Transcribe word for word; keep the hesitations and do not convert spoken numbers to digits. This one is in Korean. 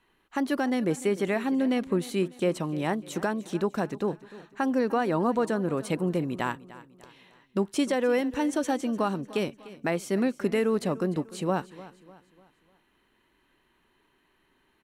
한 주간의 메시지를 한눈에 볼 수 있게 정리한 주간 기도카드도 한글과 영어 버전으로 제공됩니다. 녹취 자료엔 판서 사진과 함께 말씀을 그대로 적은 녹취와